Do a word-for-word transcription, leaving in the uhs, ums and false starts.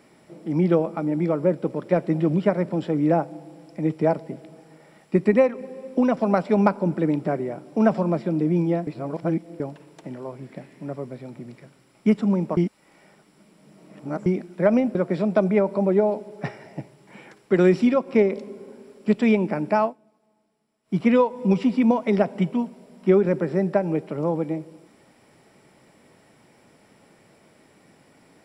y miro a mi amigo Alberto porque ha tenido mucha responsabilidad en este arte, de tener una formación más complementaria, una formación de viña, enológica, una formación química. Y esto es muy importante. Y realmente los que son tan viejos como yo, pero deciros que yo estoy encantado y creo muchísimo en la actitud que hoy representan nuestros jóvenes